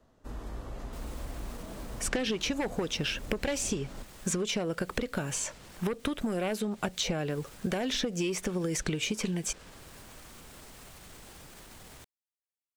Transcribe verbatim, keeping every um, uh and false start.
«Скажи, чего хочешь? Попроси», звучало как приказ. Вот тут мой разум отчалил. Дальше действовало исключительно